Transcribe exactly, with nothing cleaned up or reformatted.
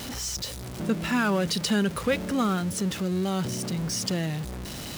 The power to turn a quick glance into a lasting stare.